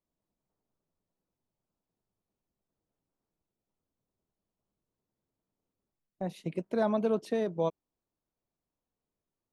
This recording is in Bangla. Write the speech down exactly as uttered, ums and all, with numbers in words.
হ্যাঁ, সেক্ষেত্রে আমাদের হচ্ছে